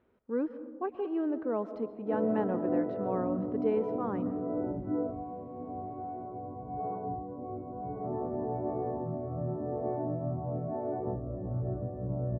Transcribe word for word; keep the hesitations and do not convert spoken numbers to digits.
Ruth, why can't you and the girls take the young men over there tomorrow if the day is fine?